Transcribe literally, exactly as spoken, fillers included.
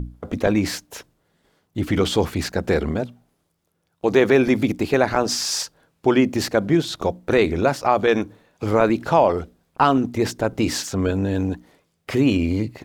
kapitalist i filosofiska termer. Och det är väldigt viktigt, hela hans politiska budskap präglas av en radikal antistatism, en krig